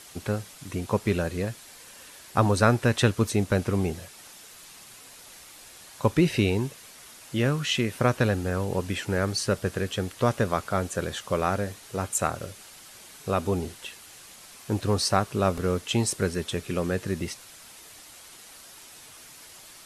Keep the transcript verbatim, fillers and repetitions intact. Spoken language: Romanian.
din copilărie, amuzantă cel puțin pentru mine. Copii fiind, eu și fratele meu obișnuiam să petrecem toate vacanțele școlare la țară, la bunici, într-un sat la vreo cincisprezece kilometri distanță.